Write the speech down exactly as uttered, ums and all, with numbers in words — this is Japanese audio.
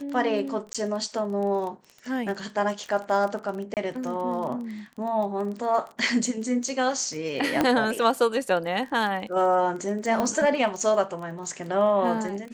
ぱりこっちの人のはい。なんか働き方とか見てるうんうんうと、ん。もうほんと全然違うし、やっぱり。そう、ま、そうですよね。はい。うん、全然オーストラうんうん。リアもそうだと思いますけど、全はい。然